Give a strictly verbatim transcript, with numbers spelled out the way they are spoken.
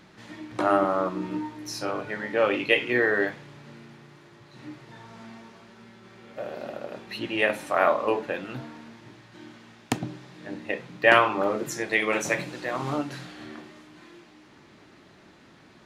Um, so here we go. You get your uh, P D F file open and hit download. It's going to take about a second to download.